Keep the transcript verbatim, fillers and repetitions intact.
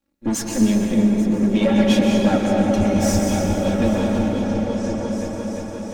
This community would be action without one case.